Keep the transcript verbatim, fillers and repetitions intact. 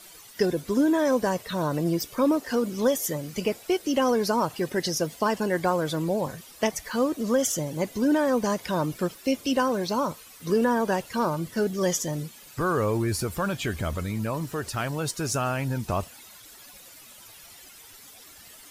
Go to Blue Nile dot com and use promo code LISTEN to get fifty dollars off your purchase of five hundred dollars or more. That's code LISTEN at Blue Nile dot com for fifty dollars off. Blue Nile dot com, code LISTEN. Burrow is a furniture company known for timeless design and thought.